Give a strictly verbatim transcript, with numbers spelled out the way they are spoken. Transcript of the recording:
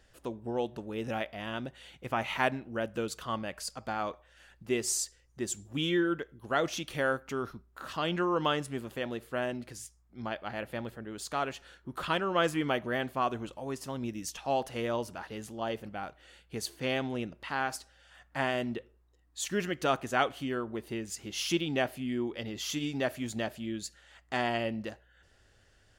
the world the way that I am if I hadn't read those comics about this this weird, grouchy character who kind of reminds me of a family friend, because my I had a family friend who was Scottish, who kind of reminds me of my grandfather, who was always telling me these tall tales about his life and about his family in the past. And Scrooge McDuck is out here with his his shitty nephew and his shitty nephew's nephews, and